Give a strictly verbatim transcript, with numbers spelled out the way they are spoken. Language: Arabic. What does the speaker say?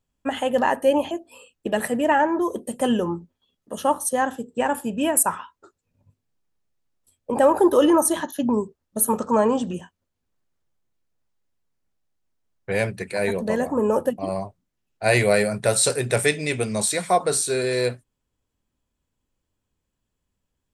اهم حاجه بقى تاني حته، يبقى الخبير عنده التكلم، يبقى شخص يعرف يعرف يبيع صح. انت ممكن تقولي نصيحه تفيدني بس ما تقنعنيش بيها. فهمتك، ايوه خدت بالك من طبعا. النقطه دي؟ اه، ايوه ايوه، انت انت فدني بالنصيحه بس.